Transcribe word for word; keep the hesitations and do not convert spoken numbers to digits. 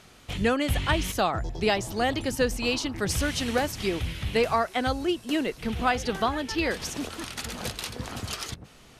Known as ICESAR, the Icelandic Association for Search and Rescue, they are an elite unit comprised of volunteers